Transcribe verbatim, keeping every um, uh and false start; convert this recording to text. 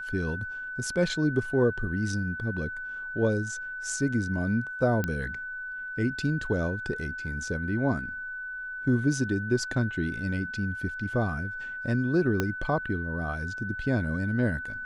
field, especially before a Parisian public, was Sigismund Thalberg, eighteen twelve to eighteen seventy-one, who visited this country in eighteen fifty-five and literally popularized the piano in America.